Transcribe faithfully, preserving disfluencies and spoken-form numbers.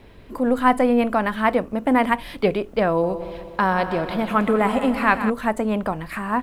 คุณลูกค้าใจเย็นๆก่อนนะคะเดี๋ยวไม่เป็นไรนะคะเดี๋ยวเดี๋ยวเดี๋ยวธัญฑรดูแลให้เองค่ะคุณลูกค้าใจเย็นก่อนนะคะ